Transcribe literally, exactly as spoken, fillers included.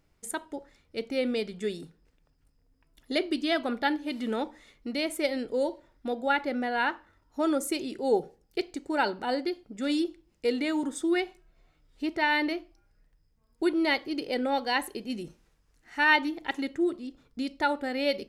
sappo e temedde joyi lebbi jeegom tan heddino nde C N O mo Guatemala hono C I O ƴetti kural ɓalde joyi e lewru suwe hitande ujunnaje ɗiɗi e nogas e ɗiɗi haadi atletuji ɗi tawtoreede